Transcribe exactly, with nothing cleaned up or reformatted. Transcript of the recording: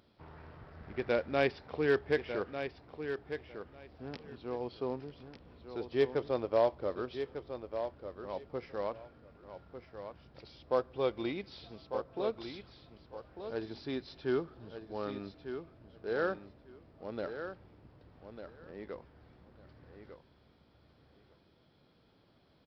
You get that nice clear picture. Nice clear picture. Yeah, these are all the cylinders. Yeah, it says Jacobs on the valve covers. Jacobs on the valve covers. All push rod. All push rod. Spark plug leads. And spark plug leads. And spark plugs. As you can see, it's two. There's one two. There. One there. One there. There you go. There you go.